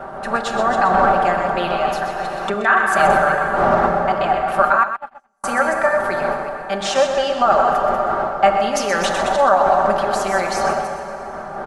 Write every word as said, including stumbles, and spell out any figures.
To which Lord Elmore again made answer, "Do not say anything." And added, "For I have sincere regard for you, and should be loath at these years to quarrel with you seriously.